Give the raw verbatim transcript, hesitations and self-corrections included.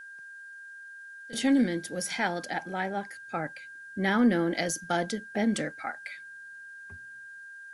The tournament was held at Lilac Park, now known as Bud Bender Park.